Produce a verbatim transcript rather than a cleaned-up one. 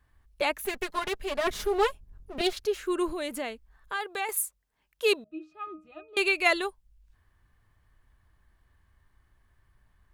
ট্যাক্সিতে করে ফেরার সময় বৃষ্টি শুরু হয়ে যায় আর ব্যাস, কি বিশাল জ্যাম লেগে গেল!